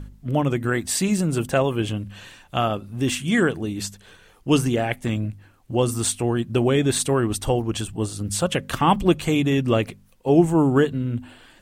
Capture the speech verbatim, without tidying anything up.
one of the great seasons of television uh, this year at least was the acting, was the story, the way the story was told, which is was in such a complicated, like overwritten